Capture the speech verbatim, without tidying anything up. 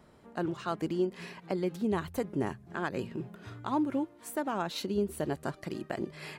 المحاضرين الذين اعتدنا عليهم. عمره سبعة وعشرين سنة تقريبا،